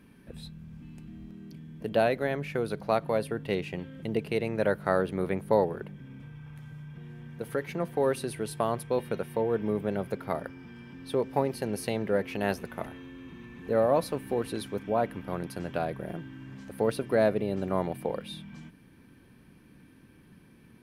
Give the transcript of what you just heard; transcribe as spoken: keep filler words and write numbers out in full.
The diagram shows a clockwise rotation, indicating that our car is moving forward. The frictional force is responsible for the forward movement of the car, so it points in the same direction as the car. There are also forces with y components in the diagram, the force of gravity and the normal force.